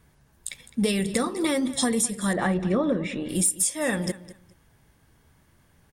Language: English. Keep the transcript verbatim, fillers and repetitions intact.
Their dominant political ideology is termed